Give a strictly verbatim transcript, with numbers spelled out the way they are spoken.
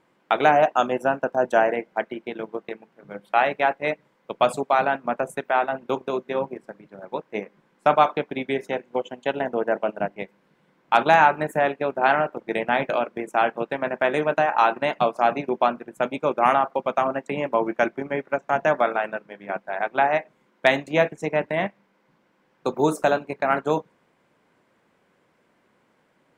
अगला है अमेज़न तथा जायरे घाटी के लोगों के मुख्य व्यवसाय क्या थे? तो पशुपालन, मत्स्य पालन, दुग्ध उद्योग, ये सभी जो है वो थे। सब आपके प्रीवियस ईयर के क्वेश्चन चल रहे हैं दो हज़ार पंद्रह के। अगला है आग्नेय शैल के उदाहरण, तो ग्रेनाइट और बेसाल्ट होते हैं। मैंने पहले ही बताया आग्नेय, अवसादी, रूपांतरित, सभी का उदाहरण आपको पता होना चाहिए। बहुविकल्पी में भी प्रश्न आता है, वन लाइनर में भी आता है। अगला है पैंजिया किसे कहते हैं? तो भूस्खलन के कारण जो